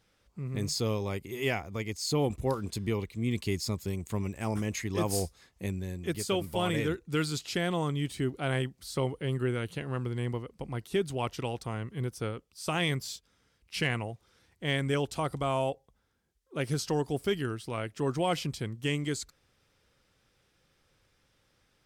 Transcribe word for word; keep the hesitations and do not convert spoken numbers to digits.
Mm-hmm. And so, like, yeah, like it's so important to be able to communicate something from an elementary level, it's, and then it's get so them funny. There, there's this channel on YouTube, and I'm so angry that I can't remember the name of it, but my kids watch it all the time, and it's a science channel, and they'll talk about like historical figures like George Washington, Genghis